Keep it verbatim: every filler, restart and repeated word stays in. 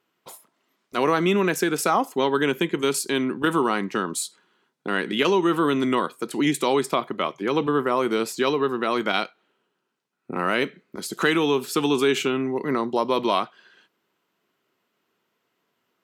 Now, what do I mean when I say the South? Well, we're going to think of this in riverine terms. All right, the Yellow River in the north. That's what we used to always talk about. The Yellow River Valley this, the Yellow River Valley that. All right, that's the cradle of civilization, you know, blah, blah, blah.